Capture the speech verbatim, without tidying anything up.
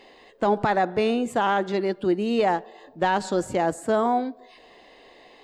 Então, parabéns à diretoria da associação.